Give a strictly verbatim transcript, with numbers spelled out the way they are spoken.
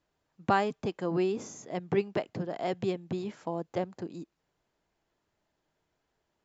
buy takeaways and bring back to the Airbnb for them to eat